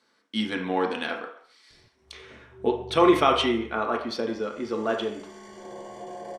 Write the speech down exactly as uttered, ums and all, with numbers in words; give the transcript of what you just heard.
even more than ever. Well, Tony Fauci, uh, like you said, he's a he's a legend